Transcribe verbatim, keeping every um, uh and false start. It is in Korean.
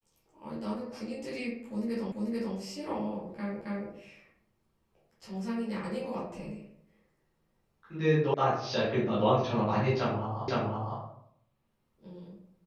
아, 나는 군인들이 보는 게 너무, 보는 게 너무 싫어. 그냥, 그냥 정상인이 아닌 것 같아. 근데 너 나 진짜 그 나 너한테 전화 많이 했잖아. 했잖아. 음.